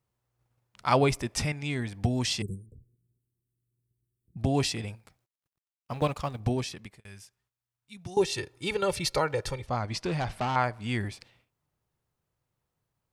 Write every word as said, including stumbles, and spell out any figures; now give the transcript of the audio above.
I wasted ten years bullshitting. Bullshitting. I'm going to call it bullshit because you bullshit. Even though if you started at twenty-five, you still have five years.